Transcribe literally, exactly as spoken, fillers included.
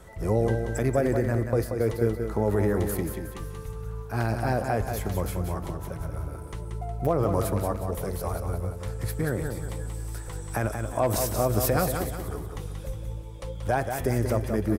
They all, anybody that didn't have a place to go to, come over here, we'll feed you. And that's the most remarkable thing. One of the most remarkable things I've ever experienced. And, and of, of the South Street crew, that stands up maybe